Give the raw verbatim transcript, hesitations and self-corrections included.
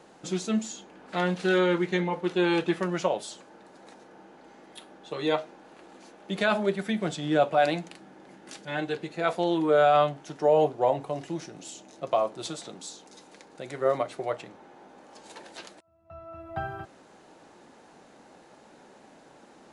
systems, and uh, we came up with uh, different results. So yeah, be careful with your frequency uh, planning, and uh, be careful uh, to draw wrong conclusions about the systems. Thank you very much for watching.